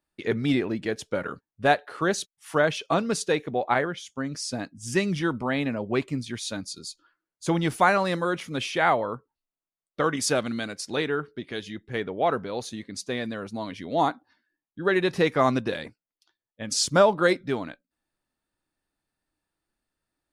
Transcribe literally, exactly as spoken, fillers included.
immediately gets better. That crisp, fresh, unmistakable Irish Spring scent zings your brain and awakens your senses. So when you finally emerge from the shower, thirty-seven minutes later, because you pay the water bill so you can stay in there as long as you want, you're ready to take on the day and smell great doing it.